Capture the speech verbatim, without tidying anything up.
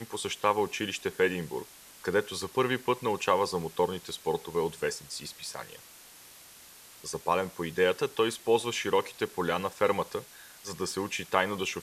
посещава училище в Единбург, където за първи път научава за моторните спортове от вестници и списания. Запален по идеята, той използва широките поля на фермата, за да се учи тайно да шофира